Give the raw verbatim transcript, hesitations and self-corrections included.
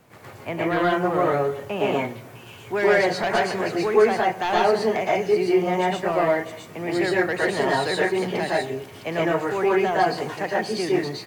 and around the world, and whereas approximately forty-five thousand active duty National Guard and Reserve personnel served in Kentucky, and over forty thousand Kentucky students